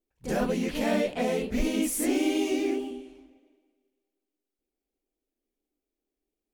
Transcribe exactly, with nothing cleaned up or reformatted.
W K A B C